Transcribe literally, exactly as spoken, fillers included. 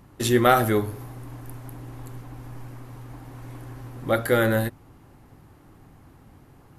De Marvel. Bacana.